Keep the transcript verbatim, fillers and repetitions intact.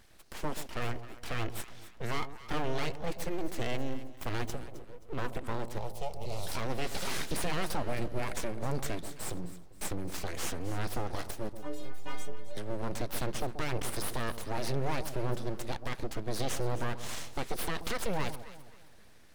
currents, is that unlikely to maintain financial market volatility? Yeah. You see, I thought we, we actually wanted some some inflation. I thought that we, we wanted central banks to start raising rates. We wanted them to get back into a position where they could start cutting rates.